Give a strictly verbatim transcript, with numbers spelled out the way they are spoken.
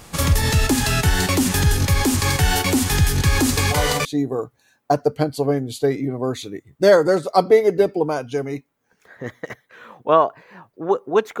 Wide receiver at the Pennsylvania State University. There, there's. I'm being a diplomat, Jimmy. Well, wh- what's